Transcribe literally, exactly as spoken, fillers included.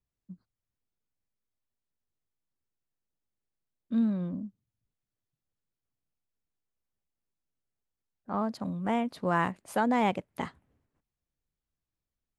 음. 어, 정말 좋아. 써놔야겠다.